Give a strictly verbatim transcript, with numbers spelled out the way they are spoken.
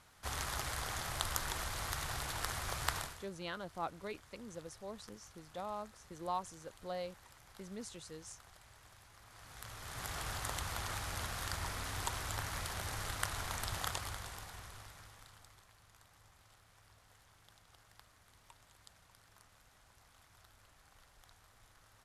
Josiana thought great things of his horses, his dogs, his losses at play, his mistresses.